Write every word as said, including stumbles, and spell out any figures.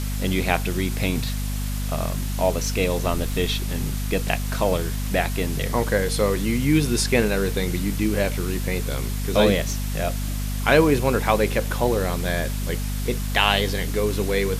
and you have to repaint um, all the scales on the fish and get that color back in there. Okay, so you use the skin and everything, but you do have to repaint them. Cause oh I, yes, yep. I always wondered how they kept color on that. Like, it dies and it goes away with